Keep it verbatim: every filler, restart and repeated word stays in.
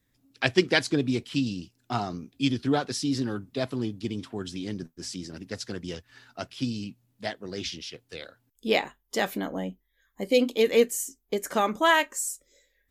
I think that's going to be a key um, either throughout the season or definitely getting towards the end of the season. I think that's going to be a, a key, that relationship there. Yeah, definitely. I think it, it's, it's complex.